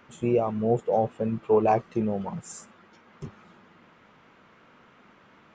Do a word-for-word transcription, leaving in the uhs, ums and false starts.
three are most often prolactinomas.